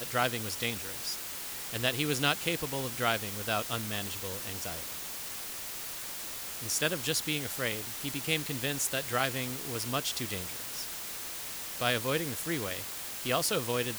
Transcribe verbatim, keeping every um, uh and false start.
that driving was dangerous, and that he was not capable of driving without unmanageable anxiety. Instead of just being afraid, he became convinced that driving was much too dangerous. By avoiding the freeway, he also avoided